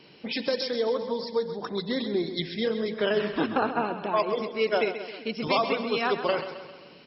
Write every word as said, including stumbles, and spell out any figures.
Считать, что я отбыл свой двухнедельный эфирный карантин. Да, и теперь ты меня